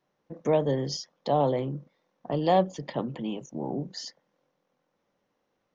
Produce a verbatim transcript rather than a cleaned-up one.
Brothers, darling, I love the company of wolves.